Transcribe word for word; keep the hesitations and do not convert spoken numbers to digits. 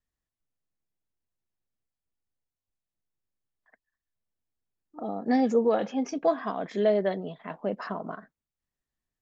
呃，那如果天气不好之类的，你还会跑吗？